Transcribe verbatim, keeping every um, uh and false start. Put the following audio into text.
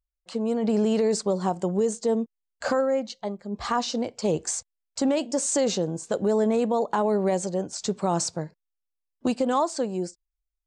Community leaders will have the wisdom, courage, and compassion it takes to make decisions that will enable our residents to prosper. We can also use